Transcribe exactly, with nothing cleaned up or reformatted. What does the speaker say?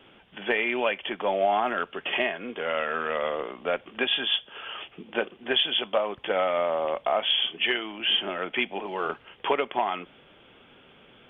they like to go on or pretend or uh, that this is that this is about uh, us Jews or the people who were put upon